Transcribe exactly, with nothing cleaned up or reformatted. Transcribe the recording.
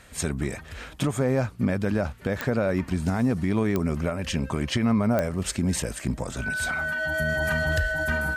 Srbije. Trofeja, medalja, pehara i priznanja bilo je u neograničenim količinama na evropskim i svetskim pozornicama.